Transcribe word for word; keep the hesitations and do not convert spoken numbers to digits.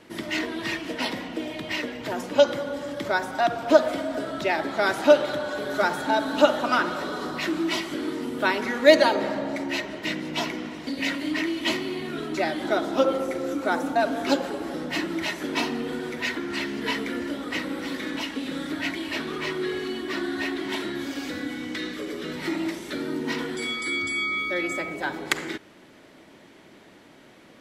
Cross, hook, cross, up, hook, jab, cross, hook, cross, up, hook. Come on. Find your rhythm. Jab, cross, hook, cross, up, hook. thirty seconds off.